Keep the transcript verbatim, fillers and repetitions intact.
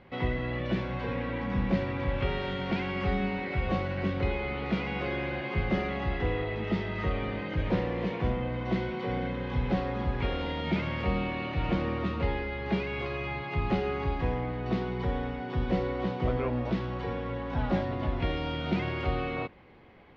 Pag-room mo?